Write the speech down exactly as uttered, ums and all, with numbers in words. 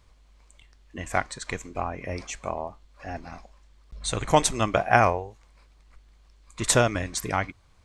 and in fact it's given by h bar m l. So the quantum number L determines the